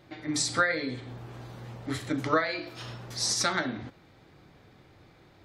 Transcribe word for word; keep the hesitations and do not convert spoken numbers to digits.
am sprayed with the bright sun.